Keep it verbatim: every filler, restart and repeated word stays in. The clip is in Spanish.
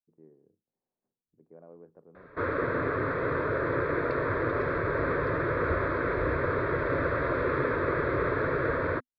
de que, de que van a volver a estar de nuevo.